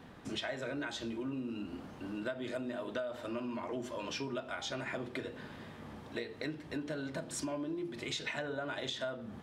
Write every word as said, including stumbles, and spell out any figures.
مش عايز اغني عشان يقولوا ان ده بيغني او ده فنان معروف او مشهور، لا عشان انا حابب كده. انت انت اللي انت بتسمعه مني بتعيش الحاله اللي انا عايشها